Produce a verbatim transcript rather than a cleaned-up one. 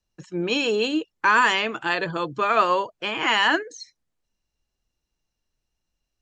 With me, I'm Idaho Bo, and